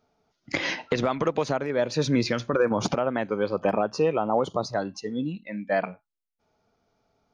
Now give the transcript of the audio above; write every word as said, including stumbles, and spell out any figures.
Es van proposar diverses missions per demostrar mètodes d'aterratge la nau espacial Gemini en terra.